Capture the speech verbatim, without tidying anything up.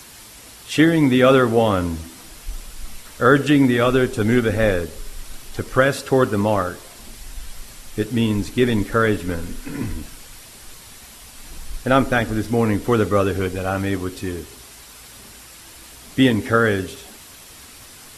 cheering the other one, urging the other to move ahead, to press toward the mark. It means give encouragement. And I'm thankful this morning for the brotherhood that I'm able to be encouraged